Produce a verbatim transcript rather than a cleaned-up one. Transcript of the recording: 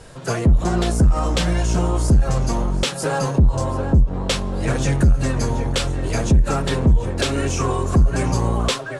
Та його не залишу все одно, все одно. Я чекатиму, я чекатиму, тишу ходимо.